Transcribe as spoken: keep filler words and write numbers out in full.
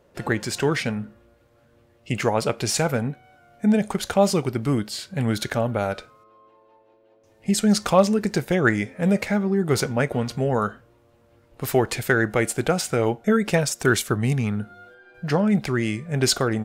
the Great Distortion. He draws up to seven, and then equips Kozilek with the boots and moves to combat. He swings Kozilek at Teferi, and the Cavalier goes at Mike once more. Before Teferi bites the dust though, Harry casts Thirst for Meaning, drawing three and discarding